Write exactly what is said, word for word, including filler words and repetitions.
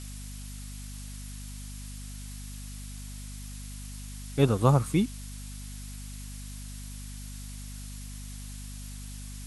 ايه ده ظهر فيه؟